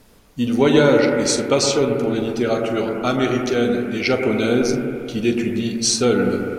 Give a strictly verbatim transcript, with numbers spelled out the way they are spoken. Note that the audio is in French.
Il voyage et se passionne pour les littératures américaine et japonaise, qu'il étudie seul.